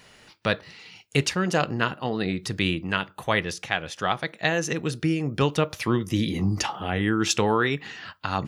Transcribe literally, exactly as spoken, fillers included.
But it turns out not only to be not quite as catastrophic as it was being built up through the entire story, um,